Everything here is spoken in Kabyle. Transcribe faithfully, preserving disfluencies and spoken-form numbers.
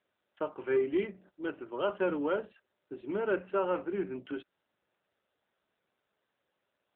taqbaylit ma tebɣa tarwa-s tezmer ad taɣ abrid n tusnakt.